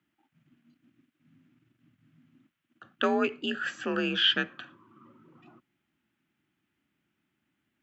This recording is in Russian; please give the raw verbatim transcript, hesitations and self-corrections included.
Кто их слышит?